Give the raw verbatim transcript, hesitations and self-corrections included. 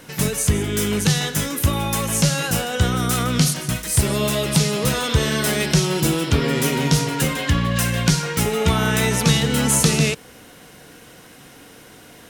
For sins and false alarms, soar to America the brave. Wise men say